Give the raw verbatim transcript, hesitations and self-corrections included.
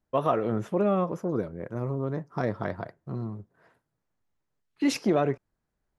わかる。うん、それはそうだよね。なるほどね。はいはいはい。うん。知識はある。